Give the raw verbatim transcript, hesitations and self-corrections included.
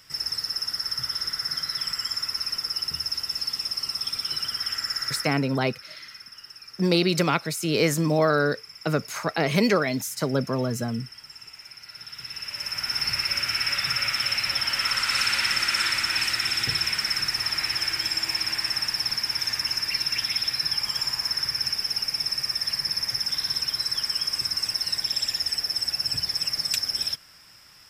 Understanding like maybe democracy is more of a, pr- a hindrance to liberalism.